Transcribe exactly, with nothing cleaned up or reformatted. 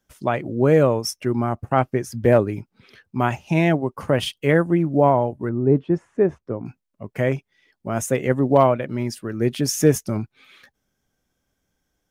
like wells through my prophet's belly. My hand will crush every wall, religious system. Okay. When I say every wall, that means religious system